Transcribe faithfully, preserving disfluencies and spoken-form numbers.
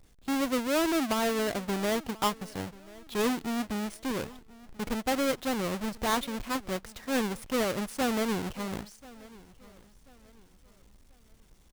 He was a warm admirer of the American officer, J E B Stuart, the Confederate general whose dashing tactics turned the scale in so many encounters.